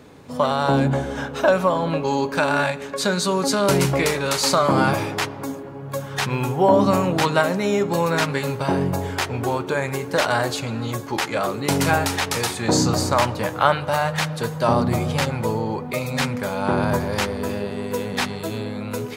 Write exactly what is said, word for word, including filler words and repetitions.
怀还放不开，承受着你给的伤害。我很无奈，你不能明白我对你的爱，请你不要离开。也许是上天安排，这到底应不应该？